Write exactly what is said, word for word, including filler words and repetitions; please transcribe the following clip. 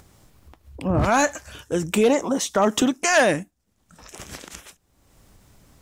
Alright, let's get it. Let's start to the game.